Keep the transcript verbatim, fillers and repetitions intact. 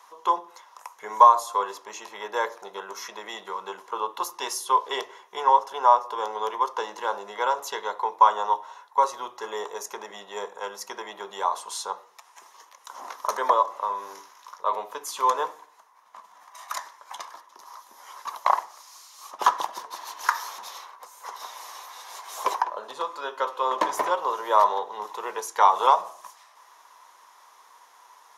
Più in basso le specifiche tecniche e le uscite video del prodotto stesso, e inoltre in alto vengono riportati i tre anni di garanzia che accompagnano quasi tutte le schede video, eh, le schede video di Asus. Abbiamo um, la confezione. Al di sotto del cartonato esterno troviamo un'ulteriore scatola